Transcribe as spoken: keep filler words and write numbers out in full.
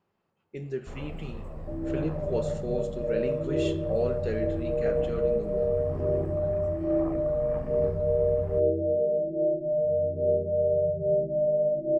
In the treaty, Philip was forced to relinquish all territory captured in the war.